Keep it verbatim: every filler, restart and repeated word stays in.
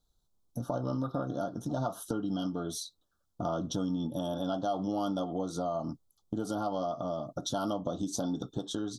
if I remember correctly. I think I have thirty members uh, joining, and and I got one that was um he doesn't have a, a a channel, but he sent me the pictures,